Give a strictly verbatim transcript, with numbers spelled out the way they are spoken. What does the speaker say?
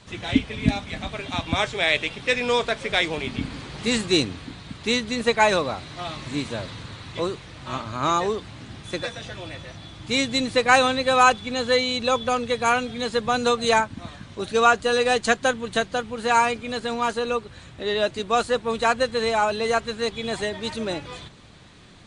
सिकाई के लिए आप यहाँ पर आप मार्च में आए थे, कितने दिनों तक सिकाई होनी थी? तीस दिन तीस दिन सिकाई होगा। हाँ। जी सर। हाँ हाँ कितने सेशन होने थे? तीस दिन सिकाई होने के बाद किने से लॉकडाउन के कारण किने से बंद हो गया। हाँ। उसके बाद चले गए छतरपुर, छतरपुर से आए किने से, वहाँ से लोग बस से पहुँचा देते थे, ले जाते थे किने से बीच में।